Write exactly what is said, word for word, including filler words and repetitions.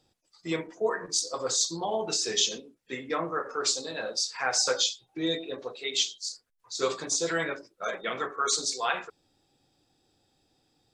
the importance of a small decision, the younger a person is, has such big implications. So if considering a, a younger person's life,